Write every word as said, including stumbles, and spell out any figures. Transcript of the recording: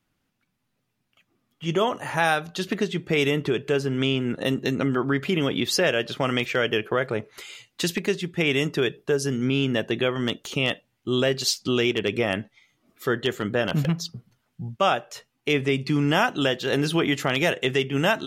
you don't have, just because you paid into it doesn't mean, and, and I'm repeating what you've said, I just want to make sure I did it correctly. Just because you paid into it doesn't mean that the government can't legislate it again for different benefits. Mm-hmm. But if they do not legislate, and this is what you're trying to get at, if they do not